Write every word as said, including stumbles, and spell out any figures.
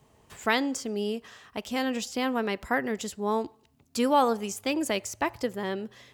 friend to me. I can't understand why my partner just won't do all of these things I expect of them